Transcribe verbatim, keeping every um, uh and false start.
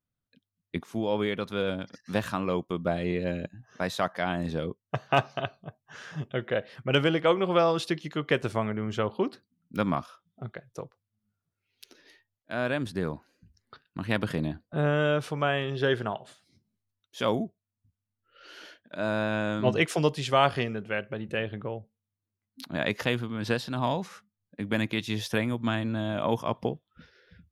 ik voel alweer dat we weg gaan lopen bij, uh, bij Saka en zo. Oké, okay. Maar dan wil ik ook nog wel een stukje kroketten vangen doen, zo goed? Dat mag. Oké, okay, top. Uh, Ramsdale, mag jij beginnen? Uh, voor mij een zeven komma vijf. Zo? Uh, Want ik vond dat hij zwaar gehinderd werd bij die tegengoal. Ja, ik geef hem een zes komma vijf. Ik ben een keertje streng op mijn uh, oogappel.